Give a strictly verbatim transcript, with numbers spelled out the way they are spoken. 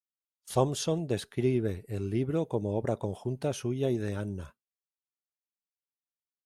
Thompson describe el libro como obra conjunta suya y de Anna.